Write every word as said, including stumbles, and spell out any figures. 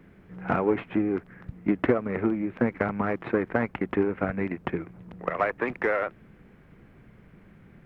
I wish you, you'd tell me who you think I might say thank you to if I needed to. Well, I think uh,